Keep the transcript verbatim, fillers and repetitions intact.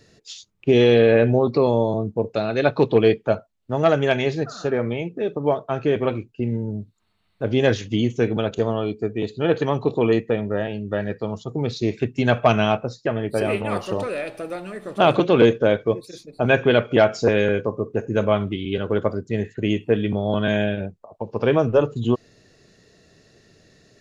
che è molto importante, è la cotoletta, non alla milanese Ah, necessariamente, proprio anche quella che, che- la Wiener Schnitzel, come la chiamano i tedeschi. Noi la chiamiamo cotoletta in, Ve- in Veneto, non so come si, fettina panata, si chiama in italiano, sì, non lo no, so. cotoletta, da noi Ah, cotoletta. cotoletta, Sì, ecco. sì, sì, A sì. me quella piace proprio piatti da bambino, con le patatine fritte, il limone. Potrei mandarti giù